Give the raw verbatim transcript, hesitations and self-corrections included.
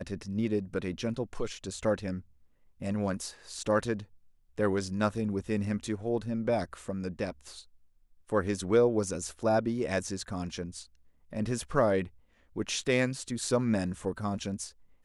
it needed but a gentle push to start him, and once started, there was nothing within him to hold him back from the depths, for his will was as flabby as his conscience, and his pride, which stands to some men for conscience,